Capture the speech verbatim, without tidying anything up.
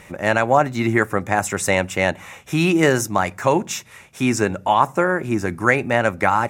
And I wanted you to hear from Pastor Sam Chan. He is my coach. He's an author. He's a great man of God.